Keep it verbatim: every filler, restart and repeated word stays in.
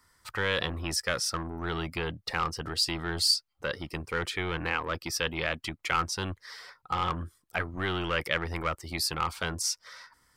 after it, and he's got some really good, talented receivers that he can throw to. And now, like you said, you add Duke Johnson. Um, I really like everything about the Houston offense.